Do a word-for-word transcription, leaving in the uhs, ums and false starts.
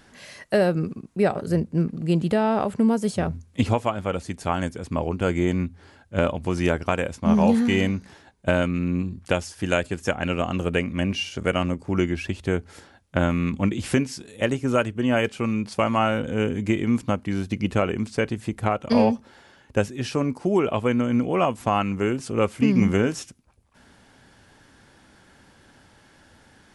ähm, ja, sind, gehen die da auf Nummer sicher. Ich hoffe einfach, dass die Zahlen jetzt erstmal runtergehen, äh, obwohl sie ja gerade erstmal ja. raufgehen. Ähm, dass vielleicht jetzt der eine oder andere denkt, Mensch, wäre doch eine coole Geschichte. Ähm, und ich finde es, ehrlich gesagt, ich bin ja jetzt schon zweimal äh, geimpft und habe dieses digitale Impfzertifikat mhm. auch. Das ist schon cool, auch wenn du in den Urlaub fahren willst oder fliegen mhm. willst.